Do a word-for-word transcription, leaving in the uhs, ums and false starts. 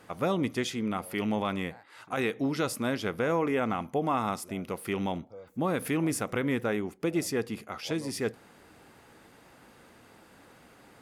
a veľmi teším na filmovanie. A je úžasné, že Veolia nám pomáha s týmto filmom. Moje filmy sa premietajú v päťdesiatich až šesťdesiatich